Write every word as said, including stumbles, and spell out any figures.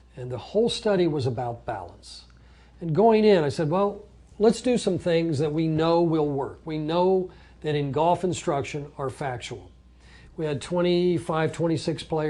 And the whole study was about balance. And going in, I said, well, let's do some things that we know will work. We know that in golf instruction are factual. We had twenty-five, twenty-six players.